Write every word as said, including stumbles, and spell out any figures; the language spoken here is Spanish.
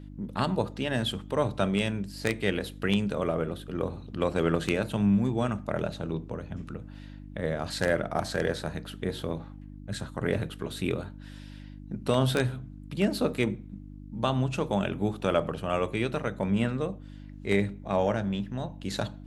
Ambos tienen sus pros. También sé que el sprint o la velo- los, los de velocidad son muy buenos para la salud, por ejemplo. Eh, hacer, hacer esas, ex- esos, esas corridas explosivas. Entonces, pienso que va mucho con el gusto de la persona. Lo que yo te recomiendo es ahora mismo, quizás